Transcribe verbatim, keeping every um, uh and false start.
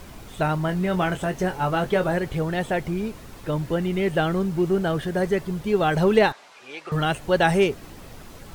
सामान्य माणसाच्या आवाक्याबाहेर ठेवण्यासाठी कंपनीने जाणून बुजून औषधाच्या किमती वाढवल्या हे घृणास्पद आहे.